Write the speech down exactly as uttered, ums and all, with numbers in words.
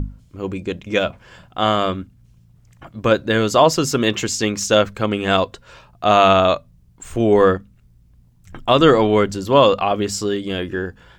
he'll be good to go. Um, but there was also some interesting stuff coming out uh, for other awards as well. Obviously, you know, your